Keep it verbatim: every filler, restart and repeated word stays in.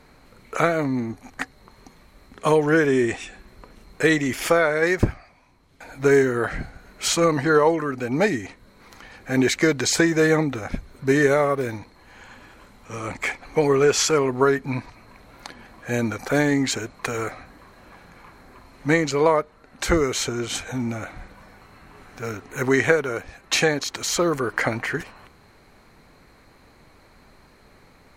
I'm already eighty-five. There are some here older than me, and it's good to see them, to be out and uh, more or less celebrating, and the things that uh, means a lot to us is in the, the, we had a chance to serve our country.